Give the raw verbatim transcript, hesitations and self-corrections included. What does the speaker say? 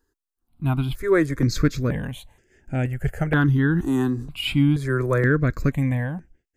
Now there's a few ways you can switch layers. Uh, you could come down here and choose your layer by clicking there.